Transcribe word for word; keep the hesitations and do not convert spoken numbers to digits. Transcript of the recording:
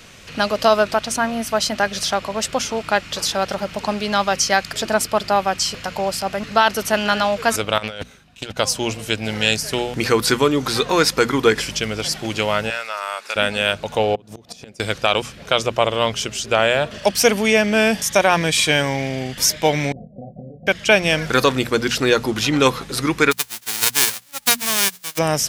na gotowe, a czasami jest właśnie tak, że trzeba kogoś poszukać, czy trzeba trochę pokombinować, jak przetransportować taką osobę. Bardzo cenna nauka. Zebrane kilka służb w jednym miejscu. Michał Cywoniuk z O S P Gródek. Ćwiczymy też współdziałanie na terenie około dwóch tysięcy hektarów. Każda para rąk się przydaje. Obserwujemy, staramy się wspomóc doświadczeniem. Ratownik medyczny Jakub Zimnoch z grupy ratowniczej Nadzieja. Dla nas